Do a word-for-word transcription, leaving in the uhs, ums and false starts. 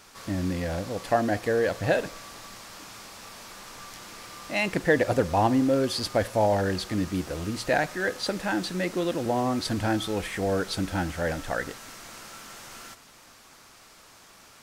in the uh, little tarmac area up ahead. And compared to other bombing modes, this by far is going to be the least accurate. Sometimes it may go a little long, sometimes a little short, sometimes right on target.